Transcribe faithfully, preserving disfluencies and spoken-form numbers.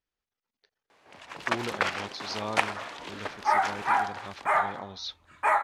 Ohne ein Wort zu sagen, holt der Vierzehnbeine ihren Haferbrei aus.